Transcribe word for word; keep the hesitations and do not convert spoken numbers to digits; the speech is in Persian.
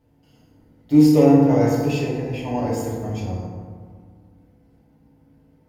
دوست دارم توسط شرکت شما استخدام شوم.